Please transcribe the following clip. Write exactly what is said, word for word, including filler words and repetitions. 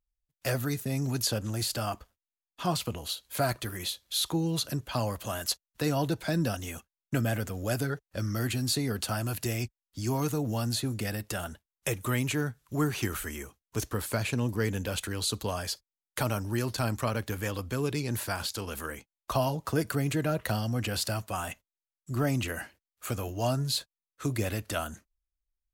everything would suddenly stop. Hospitals, factories, schools, and power plants, they all depend on you. No matter the weather, emergency, or time of day, you're the ones who get it done. At Grainger, we're here for you with professional-grade industrial supplies. Count on real-time product availability and fast delivery. Call, click Grainger dot com, or just stop by. Grainger, for the ones who get it done.